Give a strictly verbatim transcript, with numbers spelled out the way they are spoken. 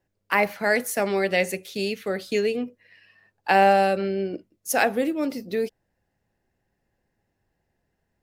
I've heard somewhere there's a key for healing. Um, so I really wanted to do